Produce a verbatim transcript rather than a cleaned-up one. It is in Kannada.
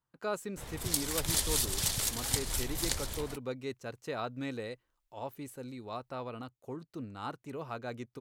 ಹಣಕಾಸಿನ್ ಸ್ಥಿತಿ ನಿರ್ವಹಿಸೋದು ಮತ್ತೆ ತೆರಿಗೆ ಕಟ್ಟೋದ್ರ್ ಬಗ್ಗೆ ಚರ್ಚೆ ಆದ್ಮೇಲೆ ಆಫೀಸಲ್ಲಿ ವಾತಾವರಣ ಕೊಳ್ತು ನಾರ್ತಿರೋ ಹಾಗಾಗಿತ್ತು.